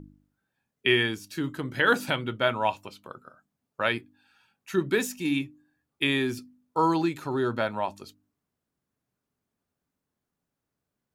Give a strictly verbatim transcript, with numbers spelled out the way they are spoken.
is to compare them to Ben Roethlisberger, right? Trubisky is early career Ben Roethlisberger.